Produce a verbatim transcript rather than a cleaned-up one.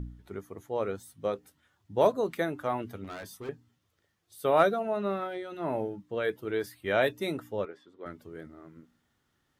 through for forest, but Bogle can counter nicely. So I don't wanna, you know, play too risky. I think forest is going to win. Um,